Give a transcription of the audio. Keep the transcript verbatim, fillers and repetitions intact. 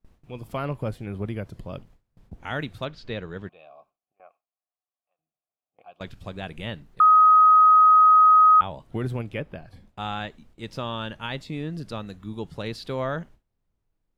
Well, the final question is, what do you got to plug? I already plugged Stay Out of Riverdale. Yeah. I'd like to plug that again. Owl. Where does one get that? Uh, it's on iTunes. It's on the Google Play Store.